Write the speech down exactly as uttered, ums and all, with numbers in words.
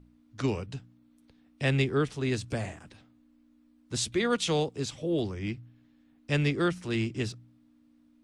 good and the earthly is bad. The spiritual is holy and the earthly is